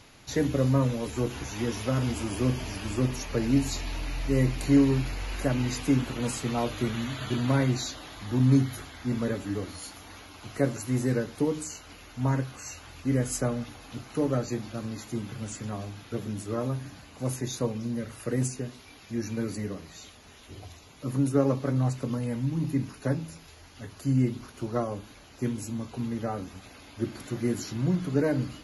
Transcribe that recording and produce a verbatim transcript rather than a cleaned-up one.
sempre a mão aos outros e ajudarmos os outros dos outros países é aquilo que a Amnistia Internacional tem de mais bonito e maravilhoso. E quero-vos dizer a todos, Marcos, direção e toda a gente da Amnistia Internacional da Venezuela, que vocês são a minha referência e os meus heróis. A Venezuela para nós também é muito importante. Aqui em Portugal temos uma comunidade de portugueses muito grande